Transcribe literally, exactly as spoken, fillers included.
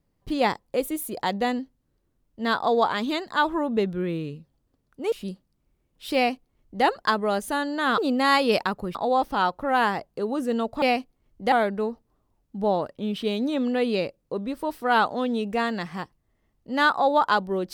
pia esisi adan na ɔwɔ ahɛn ahorow bebree. Ne fi hwɛ dɛm aborɔsan na nyinaa yɛ akɔhwɛ ɔwɔ faakor a ewudzi no kɔ do bɔ nhwɛanyim no yɛ obi fofor a onnyi Ghana ha na ɔwɔ aborɔkyi